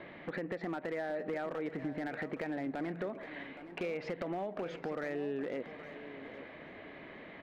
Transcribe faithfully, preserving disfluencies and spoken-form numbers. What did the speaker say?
urgentes en materia de ahorro y eficiencia energética en el ayuntamiento, que se tomó pues por el... Eh,